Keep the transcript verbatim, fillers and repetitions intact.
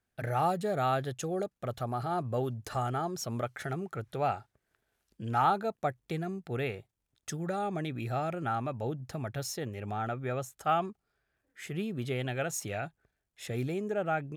राजराजचोळप्रथमः बौद्धानां संरक्षणं कृत्वा नागपट्टिनम्पुरे चूडामणिविहार नाम बौद्धमठस्य निर्माणव्यवस्थां श्रीविजयनगरस्य शैलेन्द्रराज्ञी